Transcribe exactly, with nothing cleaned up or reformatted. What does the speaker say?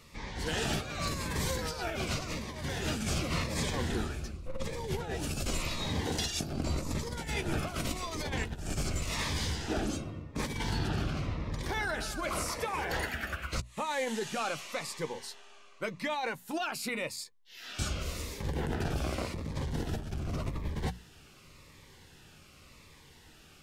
Perish with style! I am the god of festivals, the god of flashiness!